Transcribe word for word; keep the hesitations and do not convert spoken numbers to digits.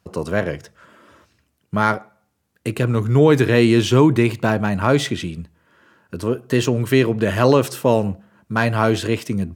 dat dat werkt. Maar ik heb nog nooit reeën zo dicht bij mijn huis gezien. Het, het is ongeveer op de helft van mijn huis richting het